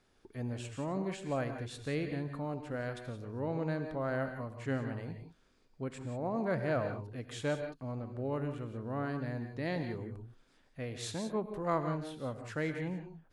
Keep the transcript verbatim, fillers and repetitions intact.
in the strongest light the state and contrast of the Roman Empire of Germany, which no longer held, except on the borders of the Rhine and Danube, a single province of Trajan